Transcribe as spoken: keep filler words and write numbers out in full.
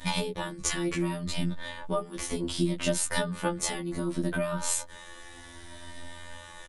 a hairband tied around him. One would think he had just come from turning over the grass.